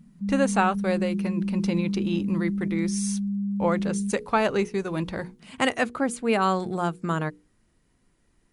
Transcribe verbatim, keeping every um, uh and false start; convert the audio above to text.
to the south where they can continue to eat and reproduce or just sit quietly through the winter. And of course, we all love monarch